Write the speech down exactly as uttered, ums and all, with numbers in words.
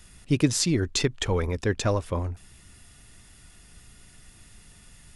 He could see her tiptoeing at their telephone.